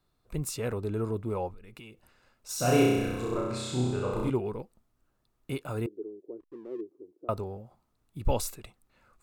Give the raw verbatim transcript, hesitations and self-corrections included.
pensiero delle loro due opere, che sarebbero sopravvissute dopo di loro e avrebbero in qualche modo influenzato i posteri.